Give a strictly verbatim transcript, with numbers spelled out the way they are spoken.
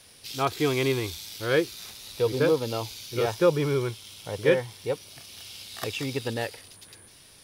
Not feeling anything. All right. Still be moving though. It'll yeah. still be moving. Right there. Good? Yep. Make sure you get the neck.